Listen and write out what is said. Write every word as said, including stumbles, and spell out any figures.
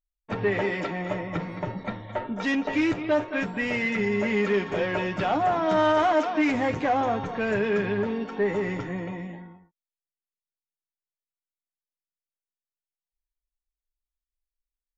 हैं जिनकी तकदीर बढ़ जाती है क्या करते हैं।